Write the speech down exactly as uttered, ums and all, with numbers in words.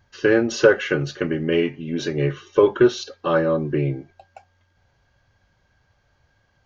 Thin sections can be made using a focused ion beam.